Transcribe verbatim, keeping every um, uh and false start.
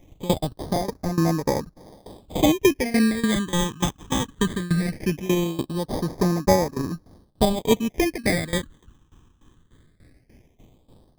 for a call unlimited. Some people may wonder what catfishing has to do with sustainability. Well, if you think about it,